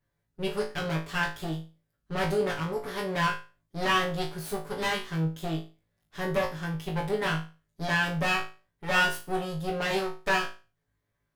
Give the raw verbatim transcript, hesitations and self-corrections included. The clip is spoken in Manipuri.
ꯃꯤꯍꯨꯠ ꯑꯃ ꯊꯥꯈꯤ ꯃꯗꯨꯅ ꯑꯃꯨꯛ ꯍꯟꯅ ꯂꯥꯟꯒꯤ ꯈꯨꯠꯁꯨ ꯈꯨꯠꯂꯥꯏ ꯍꯪꯈꯤ ꯍꯟꯗꯛ ꯍꯪꯈꯤꯕꯗꯨꯅ ꯂꯥꯟꯗ ꯔꯥꯖꯄꯨꯔꯤꯒꯤ ꯃꯥꯌꯣꯛꯇ